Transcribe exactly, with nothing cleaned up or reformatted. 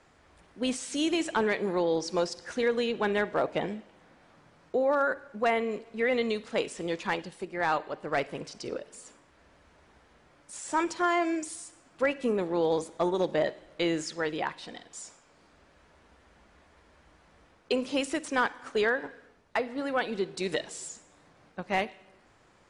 We see these unwritten rules most clearly when they're broken, or when you're in a new place and you're trying to figure out what the right thing to do is. Sometimes breaking the rules a little bit is where the action is. In case it's not clear, I really want you to do this, okay?